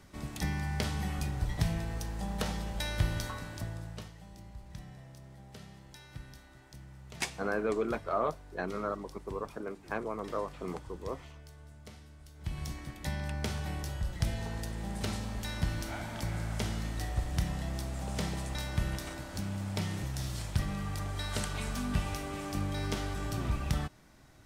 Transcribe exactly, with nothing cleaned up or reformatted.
انا عايز اقول لك اه يعني انا لما كنت بروح الامتحان وانا مروح في الميكروباص